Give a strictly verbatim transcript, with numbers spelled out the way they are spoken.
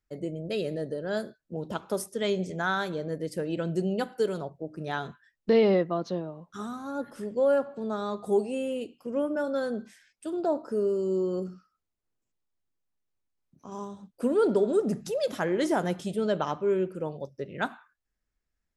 애들인데 얘네들은 뭐 닥터 스트레인지나 얘네들 저 이런 능력들은 없고 그냥 네, 맞아요. 아, 그거였구나. 거기 그러면은 좀 더 그 아, 그러면 너무 느낌이 다르지 않아요? 기존의 마블 그런 것들이랑?